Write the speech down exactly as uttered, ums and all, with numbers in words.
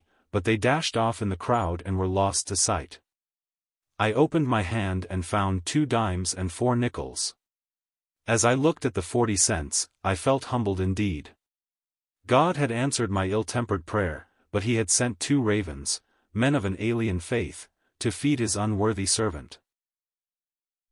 but they dashed off in the crowd and were lost to sight. I opened my hand and found two dimes and four nickels. As I looked at the forty cents, I felt humbled indeed. God had answered my ill-tempered prayer, but he had sent two ravens, men of an alien faith, to feed his unworthy servant.